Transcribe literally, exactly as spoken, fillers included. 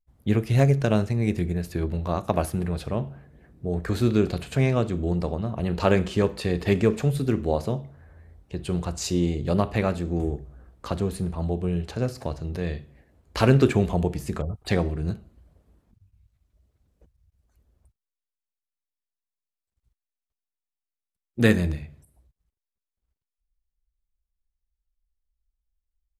이렇게 해야겠다라는 생각이 들긴 했어요. 뭔가 아까 말씀드린 것처럼 뭐 교수들 다 초청해가지고 모은다거나 아니면 다른 기업체, 대기업 총수들을 모아서 이렇게 좀 같이 연합해가지고 가져올 수 있는 방법을 찾았을 것 같은데 다른 또 좋은 방법이 있을까요? 제가 모르는? 네네네.